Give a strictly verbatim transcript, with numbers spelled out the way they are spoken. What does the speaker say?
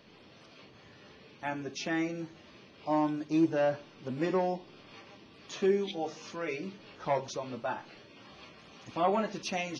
and the chain on either the middle two or three cogs on the back. If I wanted to change